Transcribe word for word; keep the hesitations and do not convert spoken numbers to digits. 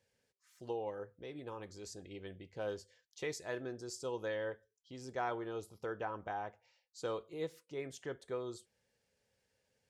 floor, maybe non-existent even, because Chase Edmonds is still there. He's the guy we know is the third down back. So if game script goes